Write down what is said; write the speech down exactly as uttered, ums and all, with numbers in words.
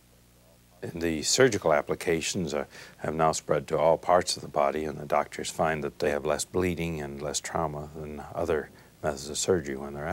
And the surgical applications are, have now spread to all parts of the body, and the doctors find that they have less bleeding and less trauma than other methods of surgery when they're